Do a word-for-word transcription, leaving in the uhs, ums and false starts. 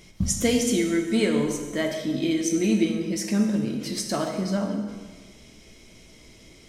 Stacy reveals that he is leaving his company to start his own.